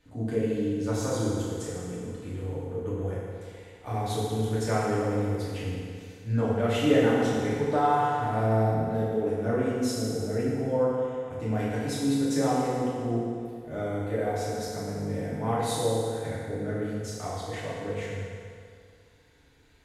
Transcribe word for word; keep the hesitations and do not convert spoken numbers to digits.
který zasazují speciální jednotky do, do, do boje. A jsou tomu speciálně vybavené cvičení. No, další je námořní pěchota, nebo Marines, nebo Marine Corps, a ty mají taky svou speciální jednotku, která se dneska jmenuje MARSOC, jako Marines a Special Operation.